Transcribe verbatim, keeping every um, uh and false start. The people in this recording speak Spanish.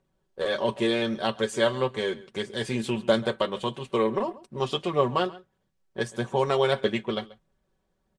eh, o quieren apreciarlo que, que es, es insultante para nosotros, pero no, nosotros normal. Este fue una buena película.